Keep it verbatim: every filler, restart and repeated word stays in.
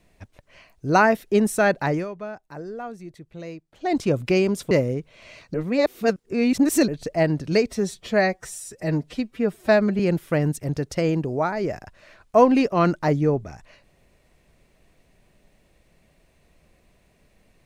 Life inside Ayoba allows you to play plenty of games for the day, and latest tracks, and keep your family and friends entertained while only on Ayoba.